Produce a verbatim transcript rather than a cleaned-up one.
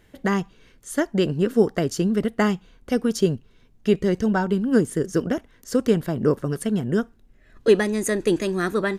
đất đai, xác định nghĩa vụ tài chính về đất đai theo quy trình, kịp thời thông báo đến người sử dụng đất số tiền phải nộp vào ngân sách nhà nước. Ủy ban Nhân dân tỉnh Thanh Hóa vừa ban